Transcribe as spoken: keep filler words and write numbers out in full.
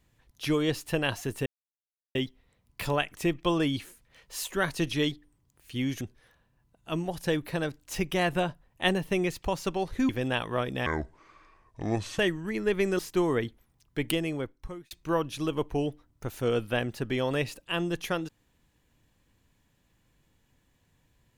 joyous tenacity, collective belief, strategy, fusion, a motto kind of together, anything is possible. Who's in that right now? I must say, reliving the story, beginning with post-Brodge Liverpool, preferred them to be honest, and the trans